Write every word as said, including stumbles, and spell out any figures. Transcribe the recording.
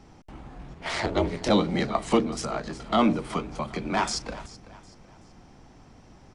Don't be telling me about foot massages. I'm the foot fucking master.